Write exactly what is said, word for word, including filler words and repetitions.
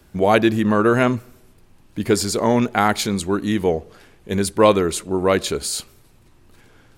Why did he murder him? Because his own actions were evil and his brothers were righteous.